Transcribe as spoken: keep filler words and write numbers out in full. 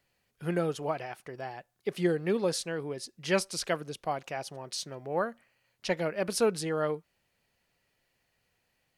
who knows what after that. If you're a new listener who has just discovered this podcast and wants to know more, check out episode zero.